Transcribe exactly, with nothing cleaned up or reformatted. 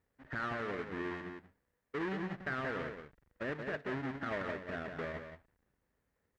Power, dude. eighty power. I have got eighty power like that, bro.